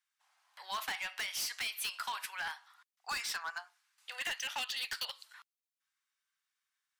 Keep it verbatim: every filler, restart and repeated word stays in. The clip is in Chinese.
我反正本是被紧扣住了。为什么呢？因为他正好这一口。